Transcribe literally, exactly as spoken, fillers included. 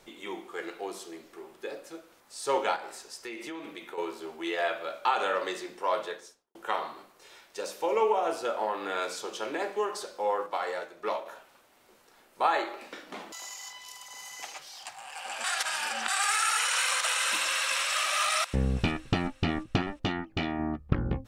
you can also improve that. So guys, stay tuned because we have other amazing projects to come. Just follow us on uh, social networks or via the blog. Bye!